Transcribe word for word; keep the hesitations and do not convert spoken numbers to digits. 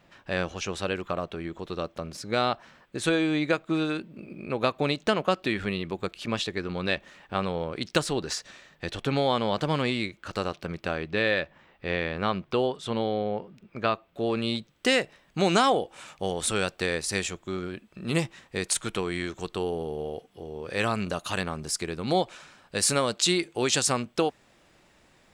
えー、保証されるからということだったんですが、でそういう医学の学校に行ったのかというふうに僕は聞きましたけどもね、あの行ったそうです。えー、とてもあの頭のいい方だったみたいで、えー、なんとその学校に行ってもうなおそうやって聖職にね、えー、つくということを選んだ彼なんですけれども、えー、すなわちお医者さんと